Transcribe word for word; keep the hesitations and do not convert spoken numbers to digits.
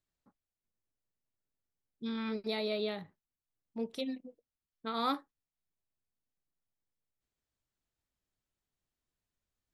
Hmm, ya, ya, ya. Mungkin, oh,